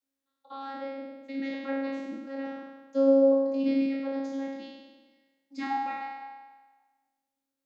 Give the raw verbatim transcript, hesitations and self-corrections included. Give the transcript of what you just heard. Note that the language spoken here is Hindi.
और फिर मैंने पढ़ना शुरू करा, तो धीरे-धीरे पता चला कि जहाँ पढ़ा